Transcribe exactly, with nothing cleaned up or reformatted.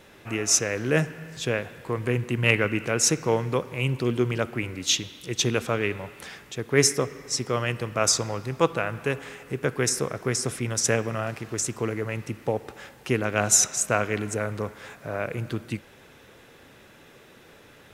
D S L, cioè con venti megabit al secondo entro il duemilaquindici, e ce la faremo. Cioè questo sicuramente è un passo molto importante, e per questo, a questo fine servono anche questi collegamenti P O P che la R A S sta realizzando eh, in tutti i